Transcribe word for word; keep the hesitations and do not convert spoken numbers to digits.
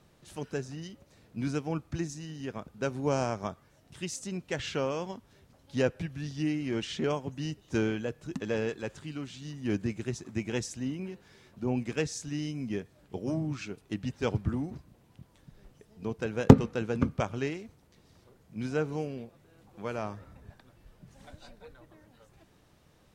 Fantasy, nous avons le plaisir d'avoir Christine Cachor, qui a publié chez Orbit la, la, la trilogie des, des Graysling, donc Graysling, Rouge et Bitter Blue, dont elle va, dont elle va nous parler. Nous avons, voilà,